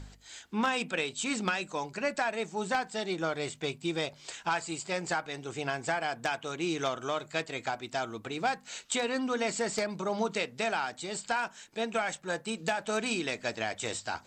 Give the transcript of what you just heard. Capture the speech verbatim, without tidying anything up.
Mai precis, mai concret, a refuzat țărilor respective asistența pentru finanțarea datoriilor lor către capitalul privat, cerându-le să se împrumute de la acesta pentru a-și plăti datoriile către acesta.